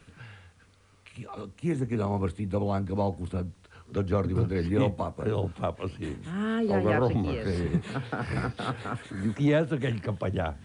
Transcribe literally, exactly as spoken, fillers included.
Qui, qui és aquell home vestit de blanc que va al costat del Jordi Vendrell? Era el papa. Era el papa, sí. Ah, ja, ja sé qui és. Diu, qui és aquell capellà?